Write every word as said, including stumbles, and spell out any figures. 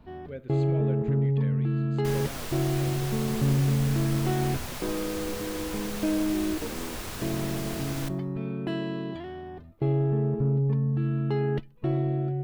where the smaller tributaries spill